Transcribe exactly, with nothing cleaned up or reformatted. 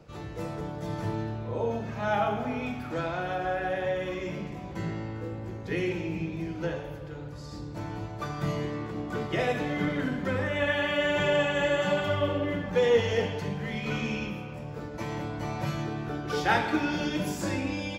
Oh, how we cried the day you left us, gathered round your bed to grieve. Wish I could see